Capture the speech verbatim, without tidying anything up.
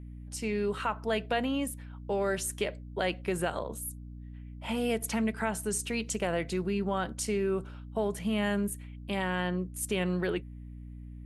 to hop like bunnies or skip like gazelles. Hey, it's time to cross the street together. Do we want to hold hands and stand really